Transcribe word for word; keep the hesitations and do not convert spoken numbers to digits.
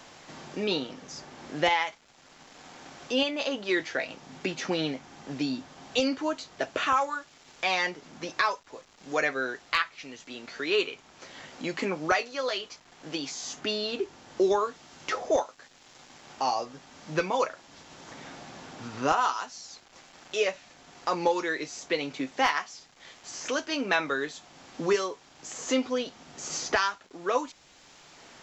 means that in a gear train, between the input, the power, and the output, whatever action is being created, you can regulate the speed or torque of the motor. Thus, if a motor is spinning too fast, slipping members will simply stop rotating.